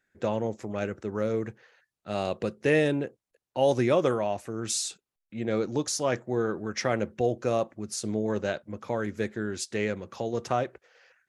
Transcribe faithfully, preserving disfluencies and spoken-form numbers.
McDonald from right up the road. Uh, but then all the other offers, you know, it looks like we're we're trying to bulk up with some more of that Makari Vickers, Dea McCullough type.